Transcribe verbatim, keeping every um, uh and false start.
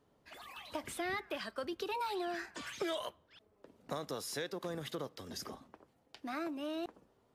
たくさんあって運びきれないの。あんた生徒会の人だったんですか？まあね。